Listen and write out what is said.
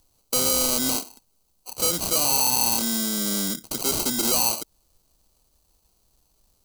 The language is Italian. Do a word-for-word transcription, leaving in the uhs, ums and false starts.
Eh, ma senza um, essere sembriati.